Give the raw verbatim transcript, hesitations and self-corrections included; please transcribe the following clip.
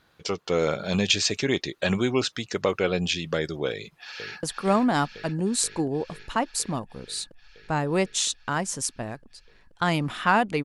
Uh, energy security. And we will speak about L N G, by the way. Has grown up a new school of pipe smokers, by which I suspect I am hardly